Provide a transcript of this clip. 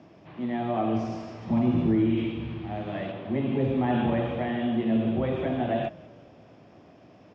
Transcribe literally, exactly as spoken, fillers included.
You know, I was twenty-three. I like went with my boyfriend. You know, the boyfriend that I